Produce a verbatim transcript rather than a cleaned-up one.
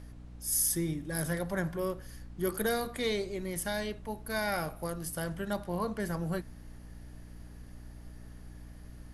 Sí, la saga, por ejemplo, yo creo que en esa época, cuando estaba en pleno apogeo, empezamos